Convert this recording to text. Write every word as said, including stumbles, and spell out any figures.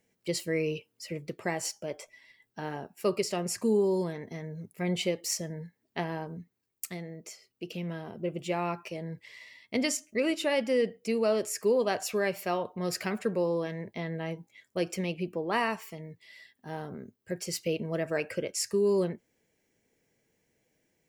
just very sort of depressed, but uh, focused on school and, and friendships and um, and became a bit of a jock and and just really tried to do well at school. That's where I felt most comfortable, and and I like to make people laugh and um, participate in whatever I could at school. And